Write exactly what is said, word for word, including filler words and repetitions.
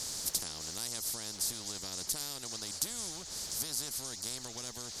town. And I have friends who live out of town, and when they do visit for a game or whatever,